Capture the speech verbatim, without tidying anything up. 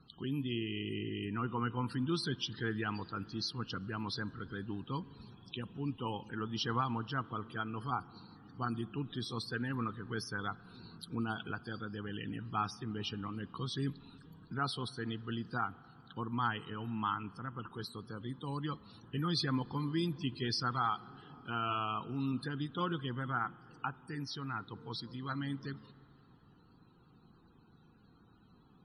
Quindi noi come Confindustria ci crediamo tantissimo, ci abbiamo sempre creduto, che appunto, e lo dicevamo già qualche anno fa, quando tutti sostenevano che questa era una, la terra dei veleni e basta, invece non è così. La sostenibilità ormai è un mantra per questo territorio e noi siamo convinti che sarà uh, un territorio che verrà attenzionato positivamente